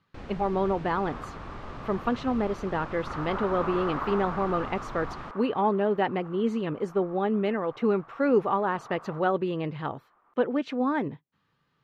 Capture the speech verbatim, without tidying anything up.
in hormonal balance. From functional medicine doctors to mental well-being and female hormone experts, we all know that magnesium is the one mineral to improve all aspects of well-being and health. But which one?